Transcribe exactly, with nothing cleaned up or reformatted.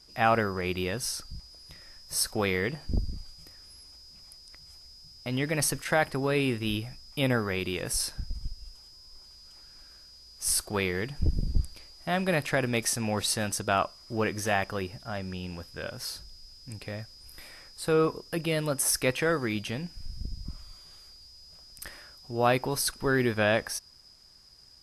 outer radius squared, and you're going to subtract away the inner radius squared. And I'm going to try to make some more sense about what exactly I mean with this. Okay, so again, let's sketch our region. Y equals square root of x